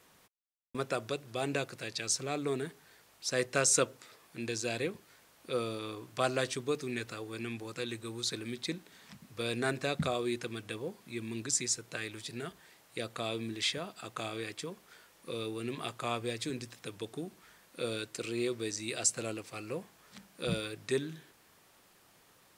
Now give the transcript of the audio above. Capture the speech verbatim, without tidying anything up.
መጣበት ባንዳ አቅጣጫ ስላልሆነ ሳይታሰብ እንደዛሬው ባላችሁበት ሁኔታ ወንም ቦታ ሊገቡ ስለሚችል በእናንተ አካባቢ የተመደበው የመንግስት የሰጣ ኃይሎችና የአካባቢ ሚሊሻ አካባቢያቸው ወንም አካባቢያቸው እንድትጠበቁ ጥሪዬ በዚህ አስተላልፋለሁ። ድል